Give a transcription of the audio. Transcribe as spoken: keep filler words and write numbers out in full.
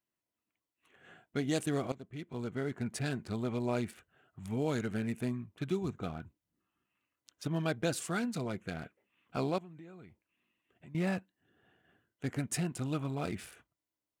But yet there are other people that are very content to live a life void of anything to do with God. Some of my best friends are like that. I love them dearly. And yet they're content to live a life